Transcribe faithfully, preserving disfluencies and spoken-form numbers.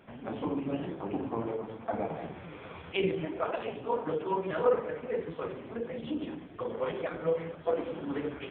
la soluzione al problema agarrante. E nel Parlamento l'ordinatore per dire su sollecitazione precisa, come per esempio sollecitazione